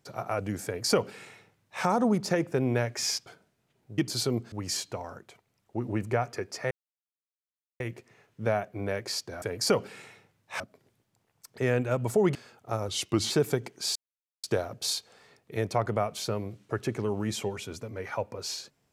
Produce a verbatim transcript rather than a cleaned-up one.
I, I do think. So how do we take the next, get to some, we start. We, we've got to take, take that next step. So, and uh, before we get uh, specific steps and talk about some particular resources that may help us